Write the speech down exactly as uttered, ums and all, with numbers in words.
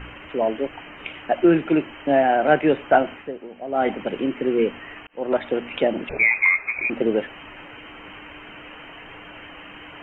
sualdık. Özgürlük radyo stansiyası olaydı bir interview uğurlaştırıp diken interview.